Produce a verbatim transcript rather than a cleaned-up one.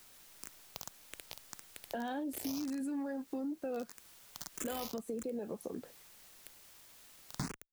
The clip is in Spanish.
Ah, sí, ese es un buen punto. No, pues sí, tiene razón.